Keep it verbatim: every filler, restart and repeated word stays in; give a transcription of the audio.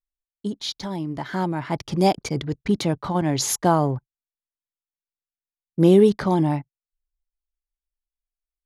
each time the hammer had connected with Peter Connor's skull. Mary Connor.